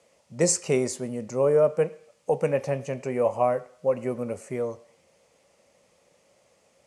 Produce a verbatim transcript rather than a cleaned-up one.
This case, when you draw your open, open attention to your heart, what you're going to feel